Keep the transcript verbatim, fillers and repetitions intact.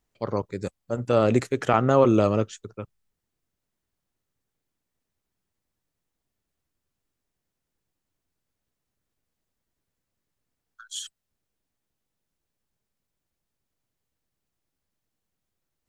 بره وكده، فانت ليك فكره عنها ولا مالكش فكره؟